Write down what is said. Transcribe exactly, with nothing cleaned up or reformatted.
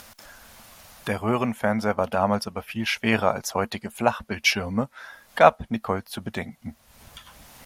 Der Röhrenfernseher war damals aber viel schwerer als heutige Flachbildschirme, gab Nicole zu bedenken.